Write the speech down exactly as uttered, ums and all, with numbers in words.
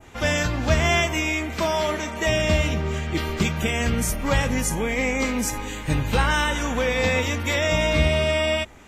Been waiting for the day if he can spread his wings and fly away again.